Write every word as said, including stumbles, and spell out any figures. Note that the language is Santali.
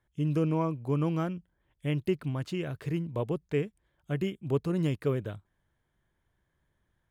ᱤᱧ ᱫᱚ ᱱᱚᱶᱟ ᱜᱚᱱᱚᱝᱼᱟᱱ ᱮᱱᱴᱤᱠ ᱢᱟᱹᱪᱤ ᱟᱹᱠᱷᱨᱤᱧ ᱵᱟᱵᱚᱫᱛᱮ ᱟᱹᱰᱤ ᱵᱚᱛᱚᱨᱤᱧ ᱟᱹᱭᱠᱟᱹᱣ ᱮᱫᱟ ᱾